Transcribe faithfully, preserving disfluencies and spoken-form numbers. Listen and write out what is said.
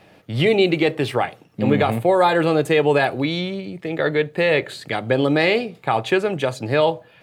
You need to get this right. And mm-hmm. we got four riders on the table that we think are good picks. Got Ben LeMay, Kyle Chisholm, Justin Hill,